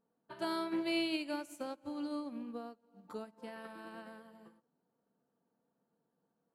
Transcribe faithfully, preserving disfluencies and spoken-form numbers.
Láttam még a szapulomba gatyát.